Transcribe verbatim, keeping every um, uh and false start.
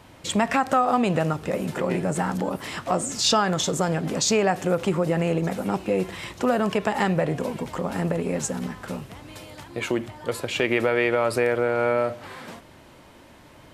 És meg hát a, a mindennapjainkról igazából. Az sajnos az anyagias életről, ki hogyan éli meg a napjait, tulajdonképpen emberi dolgokról, emberi érzelmekről. És úgy összességében véve azért